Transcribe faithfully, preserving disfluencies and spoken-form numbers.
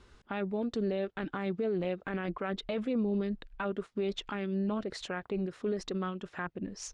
I want to live and I will live, and I grudge every moment out of which I am not extracting the fullest amount of happiness.